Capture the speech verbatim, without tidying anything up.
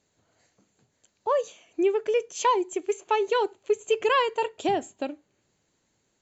ой не выключайте пусть поет пусть играет оркестр